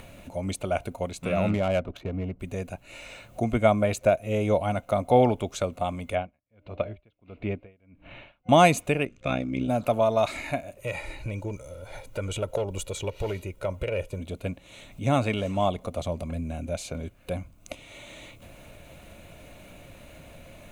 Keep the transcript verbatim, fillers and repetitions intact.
omista lähtökohdista ja mm. omia ajatuksia ja mielipiteitä. Kumpikaan meistä ei ole ainakaan koulutukseltaan mikään tuota, yhteiskuntatieteiden maisteri tai millään tavalla eh, niin kuin, tämmöisellä koulutustasolla politiikkaan perehtynyt, joten ihan silleen maallikkotasolta mennään tässä nyt.